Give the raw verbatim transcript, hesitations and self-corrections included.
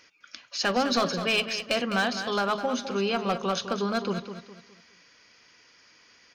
Segons els grecs, Hermes la va construir amb la closca d'una tortuga.